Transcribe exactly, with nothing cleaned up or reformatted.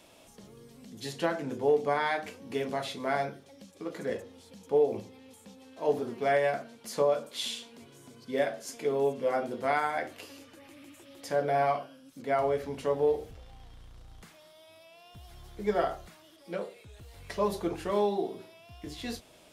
Just dragging the ball back, getting past your man. Look at it. Boom. Over the player. Touch. Yeah, skill behind the back. Turn out. Get away from trouble. Look at that. Nope. Close control. It's just